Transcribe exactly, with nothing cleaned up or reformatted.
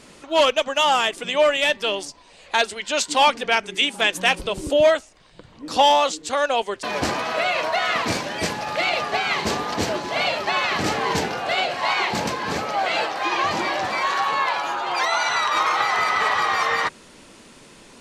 Wood, number nine for the Orientals. As we just talked about the defense, that's the fourth caused turnover. Defense! Defense! Defense! Defense! Defense!